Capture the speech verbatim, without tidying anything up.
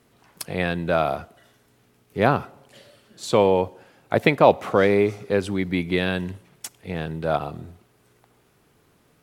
And uh, yeah, so I think I'll pray as we begin, and um,